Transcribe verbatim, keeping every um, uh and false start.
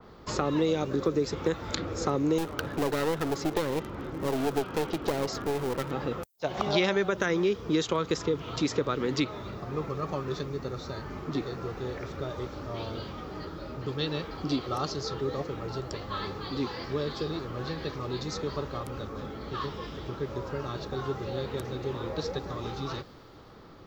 सामने ये आप बिल्कुल देख सकते हैं, सामने लगा हुआ, हम इसी पे आए और ये देखते हैं कि क्या इसमें हो रहा है। ये हमें बताएंगे ये स्टॉल किसके चीज़ के बारे में? जी, हम लोग कोरोना फाउंडेशन की तरफ से है जी, जो कि उसका एक डोमेन है जी, last institute of emerging technology जी। वो एक्चुअली इमर्जिंग टेक्नोलॉजीज़ के ऊपर काम कर रहे हैं, ठीक है, जो कि डिफरेंट आजकल जो दुनिया के अंदर जो लेटेस्ट टेक्नोलॉजीज़ हैं